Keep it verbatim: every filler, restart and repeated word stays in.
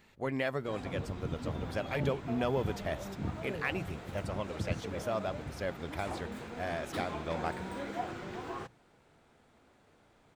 We're never going to get something that's one hundred percent. I don't know of a test in anything that's one hundred percent. We saw that with the cervical cancer uh, scandal going back